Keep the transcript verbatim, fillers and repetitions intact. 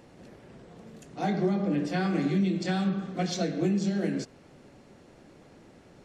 I grew up in a town, a union town, much like Windsor and